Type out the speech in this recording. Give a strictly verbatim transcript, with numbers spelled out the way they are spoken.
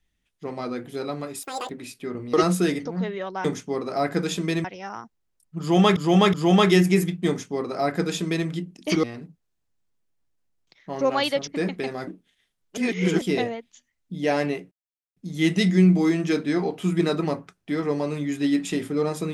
Roma'da güzel ama İstanbul istiyorum ya. Fransa'ya Çok gitmiyormuş övüyorlar bu arada. Arkadaşım benim ya. Roma Roma Roma gez gez bitmiyormuş bu arada. Arkadaşım benim gitti yani. Ondan Roma'yı da sonra de benim ak- diyor ki evet. yani yedi gün boyunca diyor otuz bin adım attık diyor. Roma'nın yüzde yirmi şey Floransa'nın